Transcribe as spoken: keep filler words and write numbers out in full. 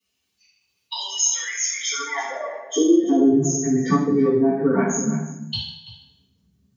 All the stories feature Mando, Julie Evans, and the company of Necker X M X.